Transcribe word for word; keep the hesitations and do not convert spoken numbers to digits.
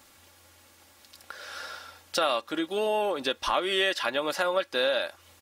자, 그리고 이제 바위의 잔형을 사용할 때